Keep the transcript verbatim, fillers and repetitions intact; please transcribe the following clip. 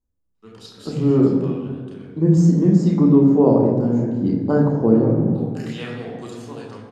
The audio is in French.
Ouais, parce que sinon, on peut Je, pas de... même si, même si God of War est un jeu qui est incroyable, Oh, clairement, God of War est un